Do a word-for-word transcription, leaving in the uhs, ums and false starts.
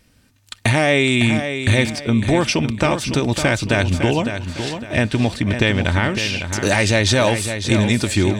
Hij, hij heeft een borgsom betaald van tweehonderdvijftigduizend dollar. En toen mocht hij meteen weer naar huis. Hij zei zelf in een interview,